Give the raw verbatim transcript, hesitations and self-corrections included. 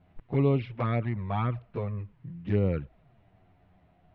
Kolozsvári Márton György.